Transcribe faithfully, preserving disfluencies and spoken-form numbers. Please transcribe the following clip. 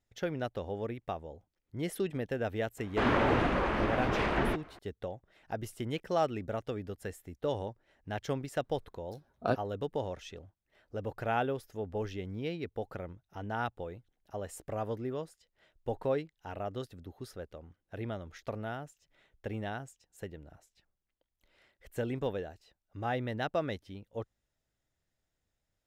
Čo im na to hovorí Pavol? Nesúďme teda viacej jednotlivých, ale radšej posúďte to, aby ste nekládli bratovi do cesty toho, na čom by sa potkol, alebo pohoršil. Lebo kráľovstvo Božie nie je pokrm a nápoj, ale spravodlivosť, pokoj a radosť v Duchu Svetom. Rimanom štrnásť, trinásť, sedemnásť. Chcel im povedať, majme na pamäti, o